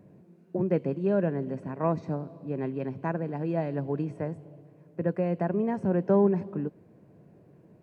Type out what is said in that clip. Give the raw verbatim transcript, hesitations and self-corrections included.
un deterioro en el desarrollo y en el bienestar de la vida de los gurises, pero que determina sobre todo una exclusión.